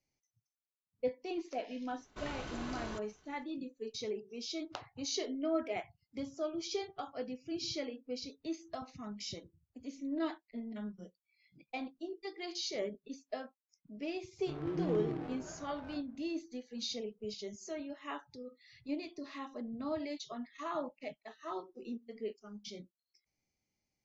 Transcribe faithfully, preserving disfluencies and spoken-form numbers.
The things that we must bear in mind while studying differential equation, you should know that the solution of a differential equation is a function. It is not a number. And integration is a basic tool in solving these differential equations. So you have to, you need to have a knowledge on how can, how to integrate function.